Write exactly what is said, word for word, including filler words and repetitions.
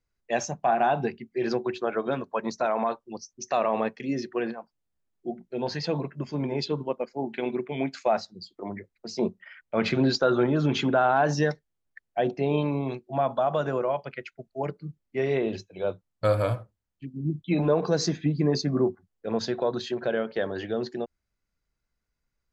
essa parada que eles vão continuar jogando pode instaurar uma, instaurar uma crise, por exemplo. O, eu não sei se é o grupo do Fluminense ou do Botafogo, que é um grupo muito fácil no Super Mundial. Assim, é um time dos Estados Unidos, um time da Ásia, aí tem uma baba da Europa, que é tipo Porto, e aí é eles, tá ligado? Aham. Digamos que não classifique nesse grupo. Eu não sei qual dos times carioca é, mas digamos que não.